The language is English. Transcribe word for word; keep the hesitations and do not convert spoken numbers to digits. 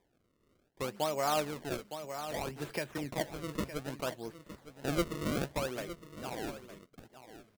To the point where I was just, to the point where I was just kept seeing couples and couples. And this is the part like, no, like,